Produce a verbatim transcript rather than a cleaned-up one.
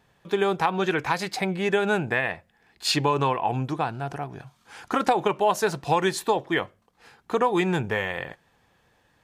들려온 단무지를 다시 챙기려는데 집어넣을 엄두가 안 나더라고요. 그렇다고 그걸 버스에서 버릴 수도 없고요. 그러고 있는데